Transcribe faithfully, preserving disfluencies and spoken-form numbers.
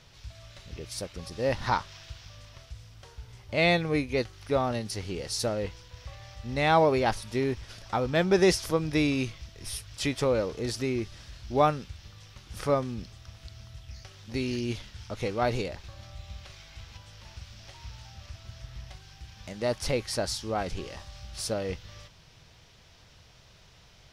We get sucked into there. Ha! And we get gone into here. So now what we have to do, I remember this from the tutorial, is the one from the, okay, right here. And that takes us right here. So